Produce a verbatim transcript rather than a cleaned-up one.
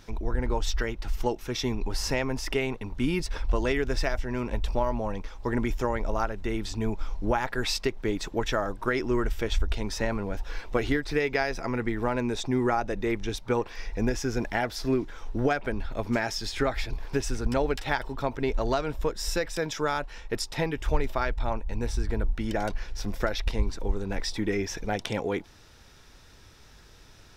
We're gonna go straight to float fishing with salmon skein and beads, but later this afternoon and tomorrow morning, we're gonna be throwing a lot of Dave's new Whacker stick baits, which are a great lure to fish for king salmon with. But here today, guys, I'm gonna be running this new rod that Dave just built, and this is an absolute weapon of mass destruction. This is a Nova Tackle Company eleven foot six inch rod. It's ten to twenty-five pound, and this is gonna beat on some fresh kings over the next two days, and I can't wait.